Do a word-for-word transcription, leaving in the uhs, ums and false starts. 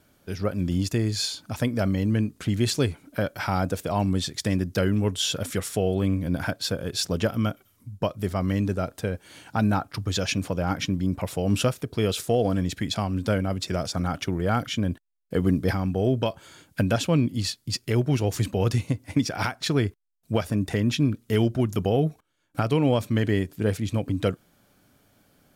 that's written these days. I think the amendment previously it had if the arm was extended downwards, if you're falling and it hits it, it's legitimate. But they've amended that to a natural position for the action being performed. So if the player's fallen and he's put his arms down, I would say that's a natural reaction and it wouldn't be handball. But in this one, his, his elbow's off his body and he's actually, with intention, elbowed the ball. I don't know if maybe the referee's not been